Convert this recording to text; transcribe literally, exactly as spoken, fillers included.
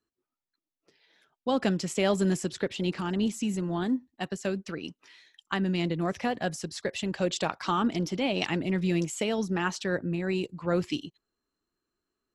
Welcome to Sales in the Subscription Economy, Season one, Episode three. I'm Amanda Northcutt of subscription coach dot com, and today I'm interviewing sales master Mary Grothe.